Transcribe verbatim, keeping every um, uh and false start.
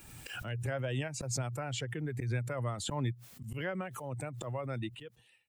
un travaillant, ça s'entend à chacune de tes interventions. On est vraiment content de t'avoir dans l'équipe.